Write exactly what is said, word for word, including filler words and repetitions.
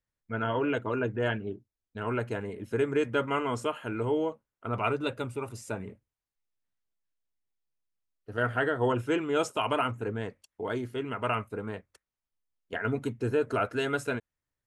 ما انا هقول لك هقول لك ده يعني ايه. يعني هقول لك يعني إيه. الفريم ريت ده بمعنى صح اللي هو انا بعرض لك كام صوره في الثانيه. انت فاهم حاجه؟ هو الفيلم يا اسطى عباره عن فريمات، هو اي فيلم عباره عن فريمات. يعني ممكن تطلع تلاقي مثلا